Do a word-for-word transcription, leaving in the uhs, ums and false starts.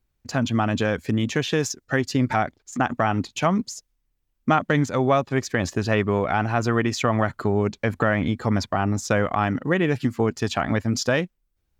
retention manager for nutritious, protein-packed snack brand Chomps. Matt brings a wealth of experience to the table and has a really strong record of growing e-commerce brands, so I'm really looking forward to chatting with him today.